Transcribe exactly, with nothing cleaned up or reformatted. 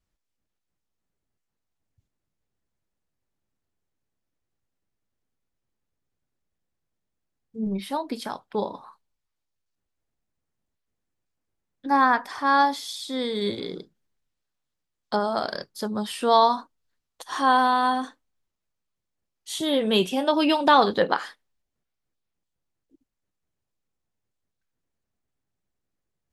女生比较多。那他是呃，怎么说？他是每天都会用到的，对吧？